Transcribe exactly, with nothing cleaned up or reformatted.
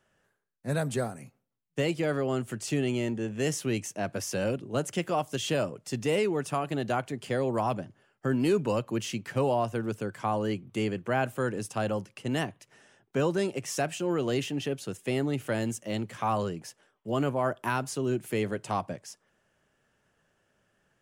And I'm Johnny. Thank you, everyone, for tuning in to this week's episode. Let's kick off the show. Today, we're talking to Doctor Carol Robin. Her new book, which she co-authored with her colleague David Bradford, is titled Connect, Building Exceptional Relationships with Family, Friends, and Colleagues, one of our absolute favorite topics.